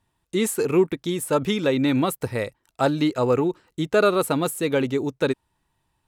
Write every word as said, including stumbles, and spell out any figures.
is root ಕಿ ಸಭೀ ಲೈನೇ ಮಸ್ತ್ ಹೇ, ಅಲ್ಲಿ ಅವರು ಇತರರ ಸಮಸ್ಯೆಗಳಿಗೆ ಉತ್ತರಿಸಿ